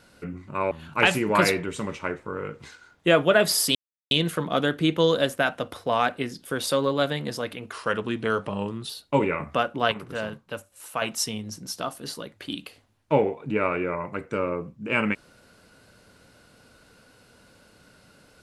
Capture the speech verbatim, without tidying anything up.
Oh, I I've, see why there's so much hype for it. Yeah, what I've seen from other people is that the plot is for Solo Leveling is like incredibly bare bones. Oh yeah. But like one hundred percent. the the fight scenes and stuff is like peak. Oh yeah, yeah. Like the, the anime